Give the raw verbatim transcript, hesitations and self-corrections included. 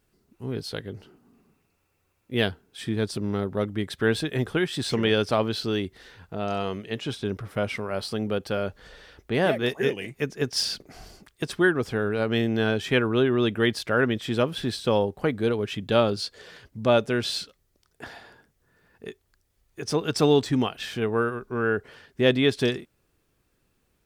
Wait a second. Yeah, she had some uh, rugby experience, and clearly she's somebody sure. that's obviously um, interested in professional wrestling. But, uh, but yeah, yeah it, it, it, it's it's weird with her. I mean, uh, she had a really, really great start. I mean, she's obviously still quite good at what she does, but there's it, it's a it's a little too much. We're we're the idea is to